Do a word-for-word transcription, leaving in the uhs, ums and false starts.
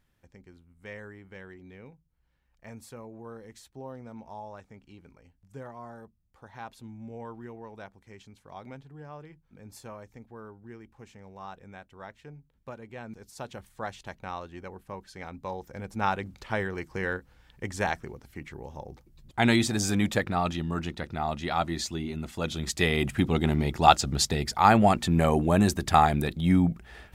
I think is very, very new. And so we're exploring them all, I think, evenly. There are perhaps more real-world applications for augmented reality. And so I think we're really pushing a lot in that direction. But again, it's such a fresh technology that we're focusing on both, and it's not entirely clear exactly what the future will hold. I know you said this is a new technology, emerging technology. Obviously, in the fledgling stage, people are going to make lots of mistakes. I want to know, when is the time that you